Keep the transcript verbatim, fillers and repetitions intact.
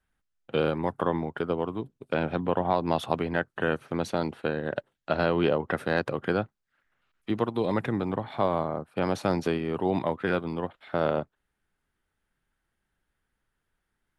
آه، مكرم وكده برضو. يعني بحب اروح اقعد مع اصحابي هناك في مثلا في قهاوي او كافيهات او كده. في برضو اماكن بنروحها فيها مثلا زي روم او كده بنروح.